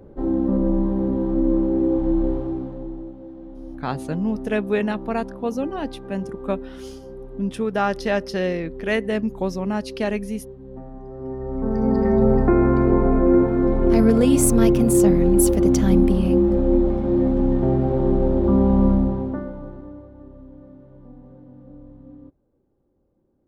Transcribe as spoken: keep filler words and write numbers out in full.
Casă. Nu trebuie neapărat cozonaci, pentru că, în ciuda a ceea ce credem, cozonaci chiar există. I release my concerns for the time being.